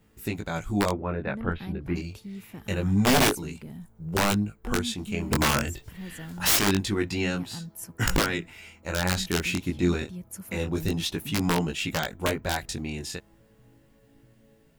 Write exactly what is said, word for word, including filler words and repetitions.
think about who I wanted that person to be, and immediately one person came to mind. I slid into her D Ms, right, and I asked her if she could do it, and within just a few moments she got right back to me and said,